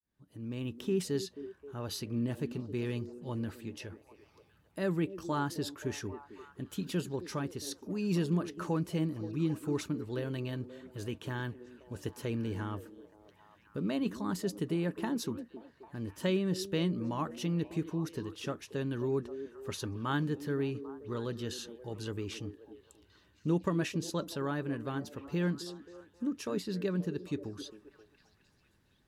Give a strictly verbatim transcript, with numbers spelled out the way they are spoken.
in many cases, have a significant bearing on their future. Every class is crucial, and teachers will try to squeeze as much content and reinforcement of learning in as they can with the time they have. But many classes today are cancelled, and the time is spent marching the pupils to the church down the road for some mandatory religious observation. No permission slips arrive in advance for parents, no choice is given to the pupils.